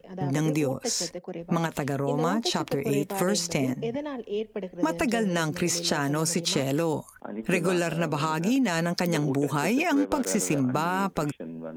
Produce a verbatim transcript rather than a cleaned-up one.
ng Diyos. Mga taga-Roma, chapter eight, verse ten. Matagal ng Kristiyano si Chelo. Regular na bahagi na ng kanyang buhay ang pagsisimba, pag